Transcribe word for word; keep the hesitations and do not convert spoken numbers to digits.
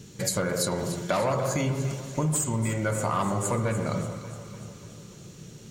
Rechtsverletzungen, Dauerkrieg und zunehmende Verarmung von Ländern.